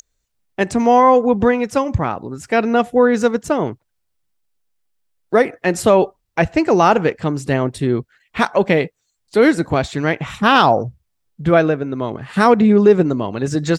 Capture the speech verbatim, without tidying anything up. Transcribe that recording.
And tomorrow will bring its own problems. It's got enough worries of its own. Right? And so I think a lot of it comes down to, how, okay, so here's the question, right? How do I live in the moment? How do you live in the moment? Is it just